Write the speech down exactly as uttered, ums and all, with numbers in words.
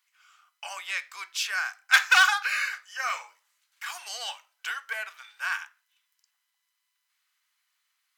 Oh yeah, good chat. Yo, come on, do better than that.